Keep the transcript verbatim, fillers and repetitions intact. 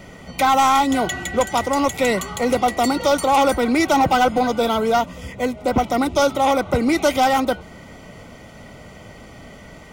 Cada año los patronos que el Departamento del Trabajo les permita no pagar bonos de Navidad, el Departamento del Trabajo les permite que hagan de